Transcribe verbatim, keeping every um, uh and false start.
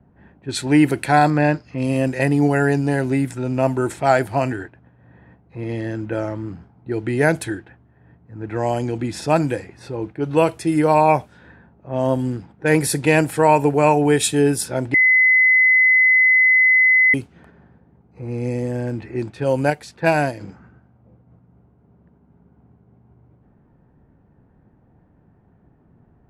just leave a comment, and anywhere in there leave the number five hundred, and um, you'll be entered. And the drawing will be Sunday. So good luck to you all. Um, thanks again for all the well wishes. I'm getting and until next time.